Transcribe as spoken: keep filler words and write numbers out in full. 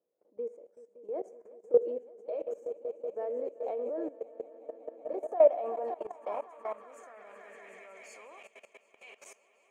this x. Yes, so if x value angle, this side angle is x, then this side angle will be also x.